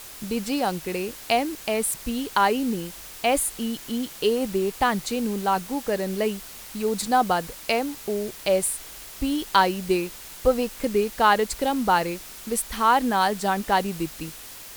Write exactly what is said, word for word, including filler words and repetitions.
Digi ਅੰਕੜੇ M S P ਆਈ ਨੇ S E ਈ ਏ ਦੇ ਢਾਂਚੇ ਨੂੰ ਲਾਗੂ ਕਰਨ ਲਈ ਯੋਜਨਾਬੱਧ ਐੱਮ ਓ ਐੱਸ ਪੀ ਆਈ ਦੇ ਭਵਿੱਖ ਦੇ ਕਾਰਜਕ੍ਰਮ ਬਾਰੇ ਵਿਸਥਾਰ ਨਾਲ ਜਾਣਕਾਰੀ ਦਿੱਤੀ।